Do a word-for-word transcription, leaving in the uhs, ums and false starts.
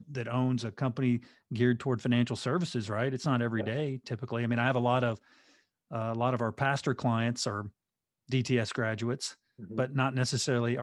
that owns a company geared toward financial services, right? It's not every day typically. I mean, I have a lot of, uh, a lot of our pastor clients are D T S graduates, mm-hmm. but not necessarily